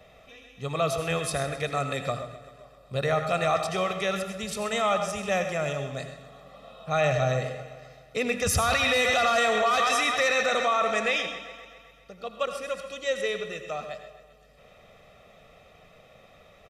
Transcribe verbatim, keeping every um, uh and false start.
जुमला सुने हुसैन के नाने का। मेरे आका ने हाथ जोड़ के अर्ज की, सोने आजजी लेके आया हूं मैं, हाय हाय इनकिसारी लेकर आया हूं, आजजी तेरे दरबार में नहीं। तकब्बर सिर्फ तुझे जेब देता है।